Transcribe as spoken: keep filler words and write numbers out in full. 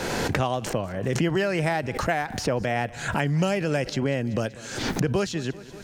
called for it. If you really had to crap so bad, I might have let you in, but the bushes are